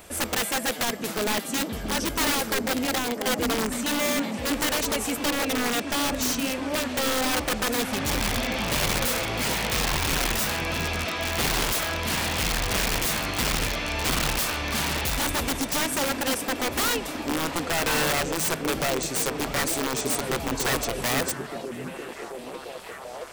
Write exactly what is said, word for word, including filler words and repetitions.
Să plaseze articulații, ajută la dobândirea încrederii în sine, întărește sistemul imunitar și multe alte beneficii. Este dificil să lucrezi cu copii? În momentul în care ajungi să predai și să fii pasionat și să fii în ceea ce faci,